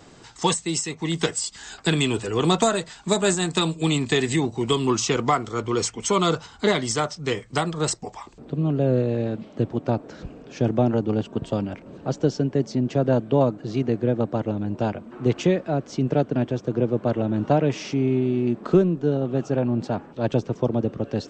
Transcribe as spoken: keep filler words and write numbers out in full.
fostei securități. În minutele următoare vă prezentăm un interviu cu domnul Șerban Rădulescu-Țonăr, realizat de Dan Răspopa. Domnule deputat Șerban Rădulescu-Țonăr, astăzi sunteți în cea de-a doua zi de grevă parlamentară. De ce ați intrat în această grevă parlamentară și când veți renunța la această formă de protest?